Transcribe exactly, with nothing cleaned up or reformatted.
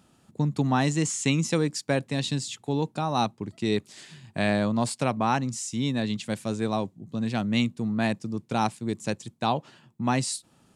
quanto mais essência o expert tem a chance de colocar lá, porque é, o nosso trabalho em si, né, a gente vai fazer lá o planejamento, o método, o tráfego, etc e tal, mas